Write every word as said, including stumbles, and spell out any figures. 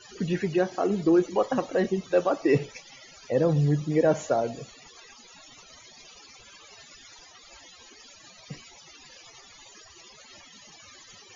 tipo, dividia a sala em dois e botava pra gente debater. Era muito engraçado.